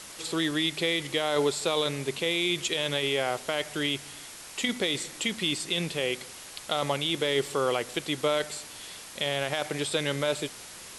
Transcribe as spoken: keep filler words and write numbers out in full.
Three reed cage guy was selling the cage and a uh, factory two-piece two-piece intake um, on eBay for like fifty bucks, and I happened to just send him a message.